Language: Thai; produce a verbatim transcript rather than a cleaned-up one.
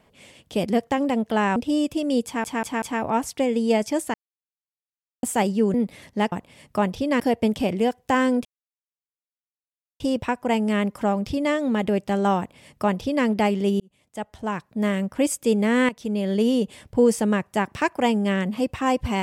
เขตเลือกตั้งดังกล่าวที่ที่มีชาวชาวชาวชาวออสเตรเลียเชื้อสายอาศัยอยู่และก่อนที่นาเคยเป็นเขตเลือกตั้งที่พรรคแรงงานครองที่นั่งมาโดยตลอดก่อนที่นางไดลีจะผลักนางคริสติน่าคินเนลลี่ผู้สมัครจากพรรคแรงงานให้พ่ายแพ้